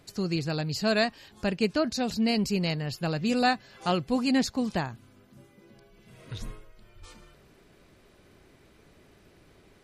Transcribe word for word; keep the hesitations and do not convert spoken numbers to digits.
estudis de l'emissora perquè tots els nens i nenes de la vila el puguin escoltar.